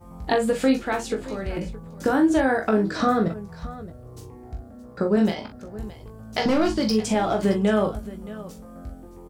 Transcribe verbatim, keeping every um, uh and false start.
As the Free Press reported, guns are uncommon for women. And there was the detail of the note